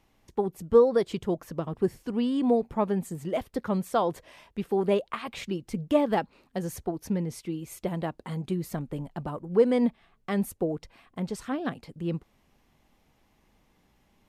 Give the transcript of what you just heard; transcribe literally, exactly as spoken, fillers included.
Sports bill that she talks about, with three more provinces left to consult before they actually, together as a sports ministry, stand up and do something about women and sport and just highlight the importance.